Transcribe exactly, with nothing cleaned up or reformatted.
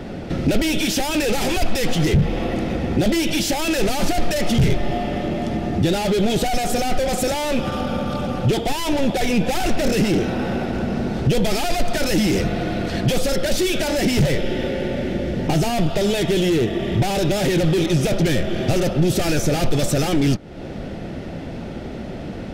नबी की शान रहमत देखिए, नबी की शान राफत देखिए। जनाब मूसा अलैहिस्सलातु वस्सलाम जो कौम उनका इनकार कर रही है, जो बगावत कर रही है, जो सरकशी कर रही है, अजाब टलने के लिए बारगाह रब्बुल इज्जत में हजरत मूसा अलैहिस्सलातु वस्सलाम